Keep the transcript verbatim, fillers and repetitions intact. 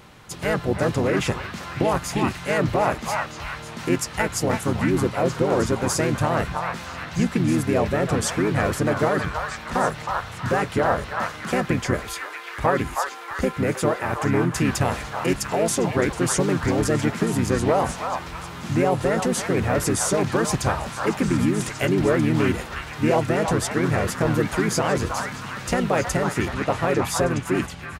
Ample ventilation, blocks heat and bugs. It's excellent for views of outdoors at the same time. You can use the Alvanto screen house in a garden, park, backyard, camping trips, parties, picnics, or afternoon tea time. It's also great for swimming pools and jacuzzis as well. The Alvanto screen house is so versatile, it can be used anywhere you need it. The Alvanto screen house comes in three sizes, ten by ten feet with a height of seven feet,